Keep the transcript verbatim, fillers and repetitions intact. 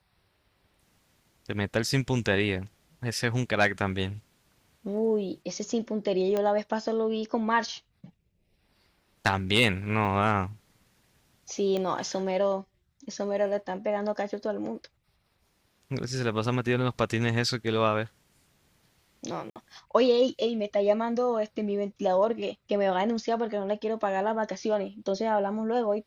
De metal sin puntería. Ese es un crack también. Uy, ese sin puntería yo la vez pasada lo vi con Marsh. También, no, ah. Sí, no, eso mero, eso mero le están pegando cacho a todo el mundo. Si se le pasa metido en los patines eso, que lo va a ver. No, no. Oye, ey, ey, me está llamando este mi ventilador que, que me va a denunciar porque no le quiero pagar las vacaciones. Entonces hablamos luego, ¿oíste?